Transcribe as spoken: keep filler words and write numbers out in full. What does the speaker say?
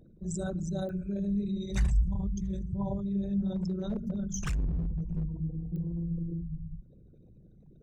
زر ذره خاک پای حضرتش